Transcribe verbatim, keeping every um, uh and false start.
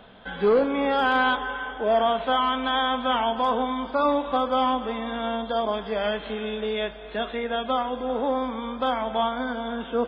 الدنيا ورفعنا بعضهم فوق بعض درجات ليتخذ بعضهم بعضا